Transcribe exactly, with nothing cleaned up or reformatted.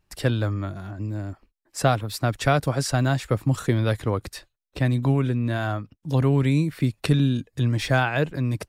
تكلم عن سالفة سناب شات وأحسها ناشبة في مخي من ذاك الوقت. كان يقول إن ضروري في كل المشاعر إنك